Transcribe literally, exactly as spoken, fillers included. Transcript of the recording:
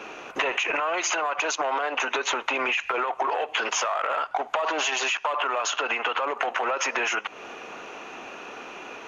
Deci, noi suntem în acest moment județul Timiș pe locul opt în țară, cu patruzeci și patru la sută din totalul populației de județ.